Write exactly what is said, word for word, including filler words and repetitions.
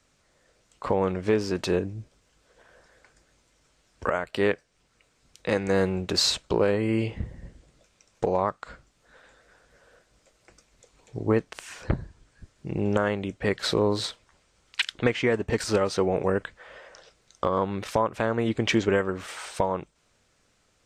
colon visited bracket, and then display block width ninety pixels. Make sure you add the pixels or else it won't work. Um, font family, you can choose whatever font